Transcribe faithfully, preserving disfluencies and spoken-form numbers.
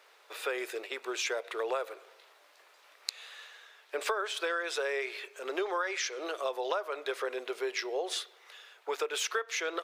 of faith in Hebrews chapter eleven. And first, there is a, an enumeration of eleven different individuals with a description